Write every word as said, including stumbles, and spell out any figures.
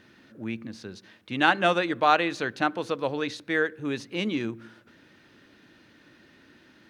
weaknesses. Do you not know that your bodies are temples of the Holy Spirit who is in you,